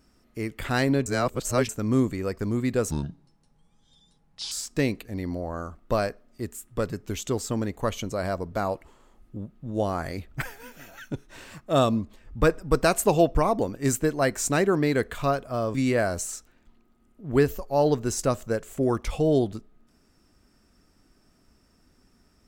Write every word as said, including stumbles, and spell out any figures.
it kind of emphasizes the movie. Like the movie doesn't stink anymore, but it's but it, there's still so many questions I have about why. um, but but that's the whole problem, is that like Snyder made a cut of V S with all of the stuff that foretold